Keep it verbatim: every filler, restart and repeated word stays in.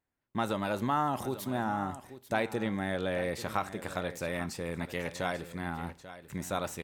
מה זה אומר? אז מה חוץ מהטייטלים האלה שכחתי ככה לציין שנכיר את שי לפני הכניסה לשיחה?